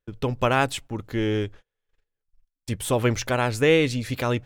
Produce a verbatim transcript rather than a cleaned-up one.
estão parados porque tipo, só vem buscar às dez e fica ali